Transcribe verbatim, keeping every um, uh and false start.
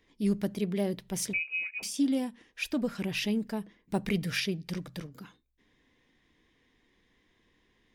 и употребляют последние усилия, чтобы хорошенько попридушить друг друга.